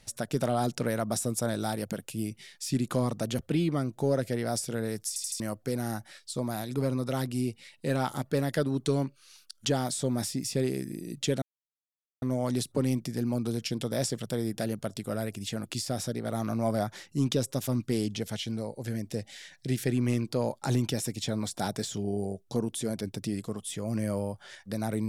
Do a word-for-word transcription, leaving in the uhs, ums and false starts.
che tra l'altro era abbastanza nell'aria per chi si ricorda, già prima ancora che arrivassero le elezioni, appena insomma il governo Draghi era appena caduto, già insomma si, si, c'erano gli esponenti del mondo del centrodestra, i Fratelli d'Italia in particolare, che dicevano chissà se arriverà una nuova inchiesta fanpage, facendo ovviamente riferimento alle inchieste che c'erano state su corruzione, tentativi di corruzione o denaro in